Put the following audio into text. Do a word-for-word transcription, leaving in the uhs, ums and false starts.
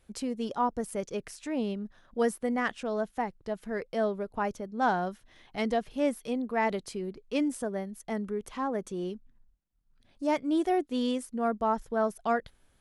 To the opposite extreme was the natural effect of her ill-requited love, and of his ingratitude, insolence, and brutality. Yet neither these nor Bothwell's art